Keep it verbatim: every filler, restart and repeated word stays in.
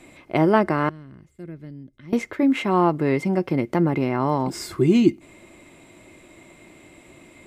엘라가 sort of an ice cream shop을 생각해냈단 말이에요. Sweet.